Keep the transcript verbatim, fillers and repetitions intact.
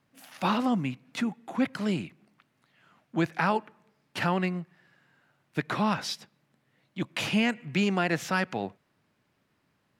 follow me too quickly without counting the cost. You can't be my disciple